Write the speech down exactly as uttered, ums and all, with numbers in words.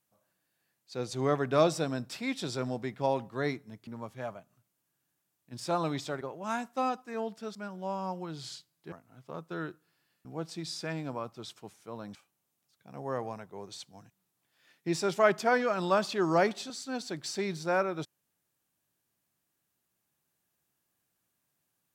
It says, whoever does them and teaches them will be called great in the kingdom of heaven. And suddenly we start to go, well, I thought the Old Testament law was different. I thought there, what's he saying about this fulfilling? It's kind of where I want to go this morning. He says, for I tell you, unless your righteousness exceeds that of the